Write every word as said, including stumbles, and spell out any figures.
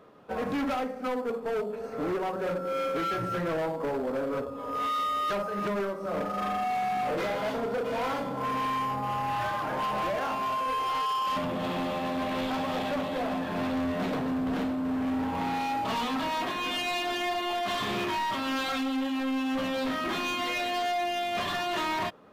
If you guys know the folks, we love them. We can sing along or whatever. Just enjoy yourselves. Are you guys having a good time? Yeah.